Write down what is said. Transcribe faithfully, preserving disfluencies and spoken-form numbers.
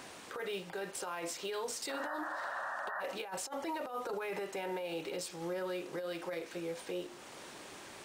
pretty good size heels to them. But yeah, something about the way that they're made is really, really great for your feet.